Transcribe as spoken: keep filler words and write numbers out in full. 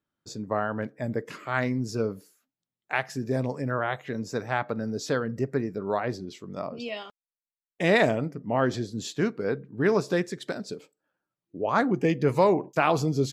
this environment and the kinds of accidental interactions that happen and the serendipity that arises from those. Yeah. And Mars isn't stupid. Real estate's expensive. Why would they devote thousands of